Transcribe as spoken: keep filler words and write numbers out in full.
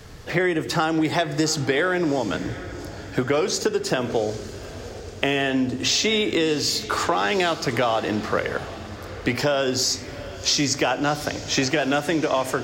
period of time, we have this barren woman who goes to the temple, and she is crying out to God in prayer because she's got nothing. She's got nothing to offer